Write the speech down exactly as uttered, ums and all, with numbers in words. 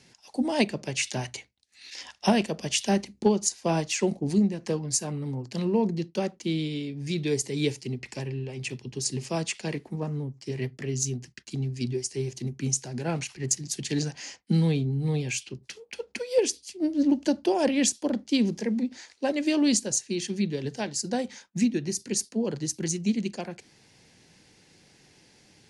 Acum ai capacitate. Ai capacitate, poți face și un cuvânt de-a tău înseamnă mult. În loc de toate video astea ieftine pe care le-ai început tu să le faci, care cumva nu te reprezintă pe tine video astea ieftine pe Instagram și pe rețele socializare, nu-i, nu ești tu. Tu, tu. tu ești luptător, ești sportiv, trebuie la nivelul ăsta să fie și videoele tale, să dai video despre sport, despre zidire de caracter.